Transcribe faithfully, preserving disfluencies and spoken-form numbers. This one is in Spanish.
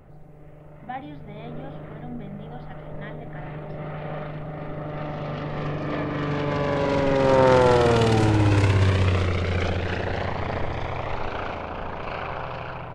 Varios de ellos fueron vendidos al final de cada